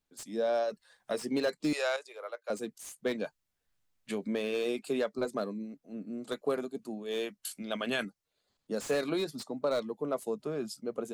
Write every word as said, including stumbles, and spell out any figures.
universidad, hacer mil actividades, llegar a la casa y pf, venga, yo me quería plasmar un, un- un recuerdo que tuve pf, en la mañana y hacerlo y después compararlo con la foto es, me parece